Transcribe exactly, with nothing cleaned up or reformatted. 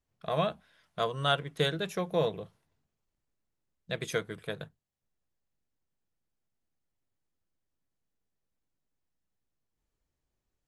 Ama ya bunlar biteli de çok oldu. Ne birçok ülkede.